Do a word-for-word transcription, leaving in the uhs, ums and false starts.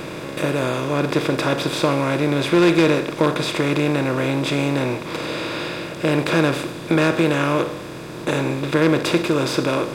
at a lot of different types of songwriting. He was really good at orchestrating and arranging and and kind of mapping out and very meticulous about